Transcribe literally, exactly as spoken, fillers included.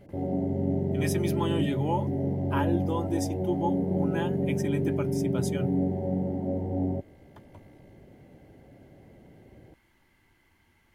En ese mismo año llegó al donde sí tuvo una excelente participación.